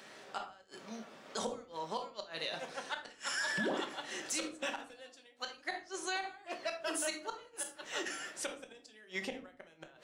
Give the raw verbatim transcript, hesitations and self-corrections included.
Uh, horrible, horrible idea. Jesus, as an engineer, plane crashes there and seaplanes. So as an engineer, you can't recommend that.